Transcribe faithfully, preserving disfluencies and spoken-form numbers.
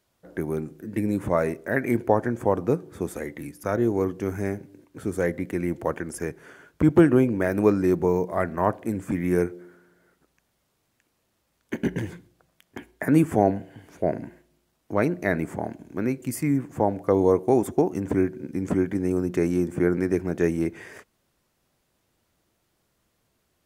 Dignify and important for the society. सारे work जो हैं सोसाइटी के लिए इम्पॉर्टेंस है। People doing manual labour are not inferior any form form wine any form, मैंने किसी फॉर्म का वर्क हो उसको इन्फीरियरिटी नहीं होनी चाहिए, इन्फीरियर नहीं देखना चाहिए।